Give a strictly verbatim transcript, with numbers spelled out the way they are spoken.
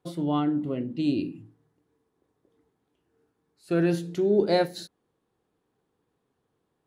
one twenty. So it is two f